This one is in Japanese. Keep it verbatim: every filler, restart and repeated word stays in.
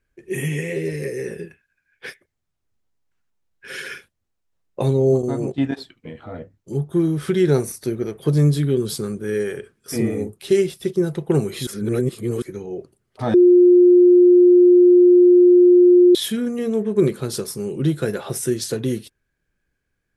ええ、あこんな感の、じですよね。はい。僕、フリーランスというか、個人事業主なんで、その、ええ経費的なところも非常に無駄に響きますけど、はい。収入の部分に関しては、その、売り買いで発生した利益